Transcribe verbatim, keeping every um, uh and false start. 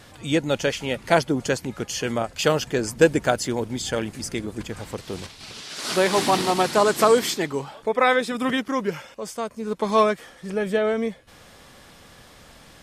Jednocześnie każdy uczestnik otrzyma książkę z dedykacją od mistrza olimpijskiego Wojciecha Fortuny. Dojechał pan na metę, ale cały w śniegu. Poprawię się w drugiej próbie. Ostatni to pachołek źle wziąłem i